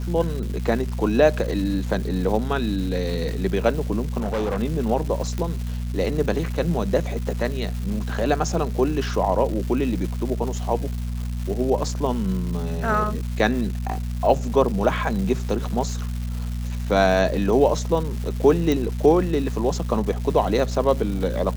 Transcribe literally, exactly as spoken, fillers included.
كانت كلها الفن اللي هم اللي بيغنوا كلهم كانوا غيرانين من وردة اصلا، لان بليغ كان موداه في حته تانية. متخيله مثلا كل الشعراء وكل اللي بيكتبوا كانوا اصحابه، وهو اصلا اه كان افجر ملحن جه في تاريخ مصر. فاللي هو اصلا كل ال- كل اللي في الوسط كانوا بيحقدوا عليها بسبب العلاقات